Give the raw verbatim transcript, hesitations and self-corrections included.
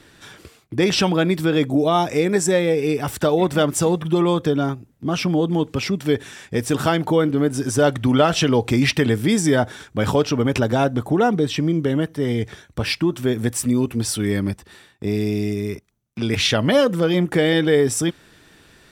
די שמרנית ורגועה, אין איזה הפתעות והמצאות גדולות, אלא משהו מאוד מאוד פשוט, ואצל חיים כהן באמת זה הגדולה שלו כאיש טלוויזיה, ביכולת שלו באמת לגעת בכולם, באיזושהי מין באמת פשטות וצניעות מסוימת. לשמר דברים כאלה, עשרים...